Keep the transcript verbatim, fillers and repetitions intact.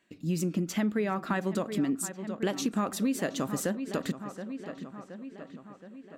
Using contemporary archival documents, Bletchley Park's research officer, Doctor